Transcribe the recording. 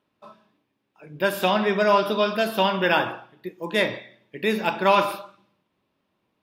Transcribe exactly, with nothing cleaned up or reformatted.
the Son river also called the Son Biraj. Okay, it is across